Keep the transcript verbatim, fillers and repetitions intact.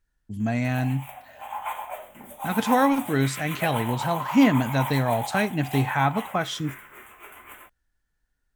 Man. Now, Katora with Bruce and Kelly will tell him that they are all tight, and if they have a question